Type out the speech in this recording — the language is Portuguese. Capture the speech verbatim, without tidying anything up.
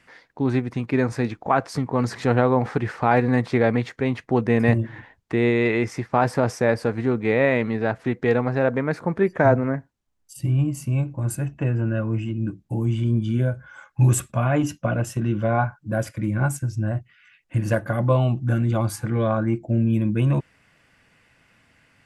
Inclusive tem criança aí de quatro cinco anos que já jogam Free Fire, né? Antigamente pra gente poder, né, Sim, ter esse fácil acesso a videogames, a fliperamas era bem mais complicado, né? sim, sim, com certeza, né? Hoje, hoje em dia, os pais, para se livrar das crianças, né? Eles acabam dando já um celular ali com um menino bem